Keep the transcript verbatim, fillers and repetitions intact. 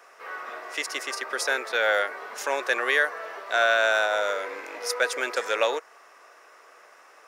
fifty to fifty percent uh, front and rear uh, dispatchment of the load.